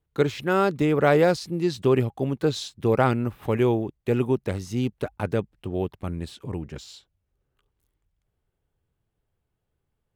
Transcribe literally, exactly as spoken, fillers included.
کرشنا دیورایا سنٛدِس دورِ حکومتس دوران پھۄلیٛوو تیلگو تہذیٖب تہٕ ادب تہٕ ووت پننِس عروجس۔